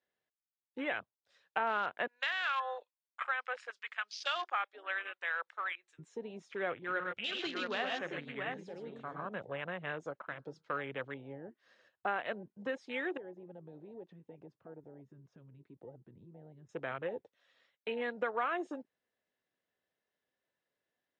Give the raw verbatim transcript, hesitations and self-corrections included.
Yeah. Uh, and now Krampus has become so popular that there are parades in cities throughout Europe and the U S every year. Con Atlanta has a Krampus parade every year. Uh, and this year there is even a movie, which I think is part of the reason so many people have been emailing us about it. And the rise in